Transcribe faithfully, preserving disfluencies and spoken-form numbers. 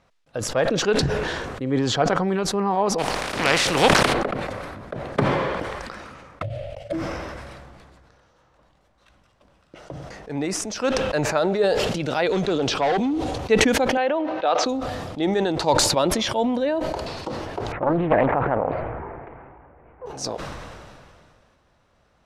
Als zweiten Schritt nehmen wir diese Schalterkombination heraus auf leichten Druck. Im nächsten Schritt entfernen wir die drei unteren Schrauben der Türverkleidung. Dazu nehmen wir einen Torx zwanzig Schraubendreher. Schrauben die wir einfach heraus. So.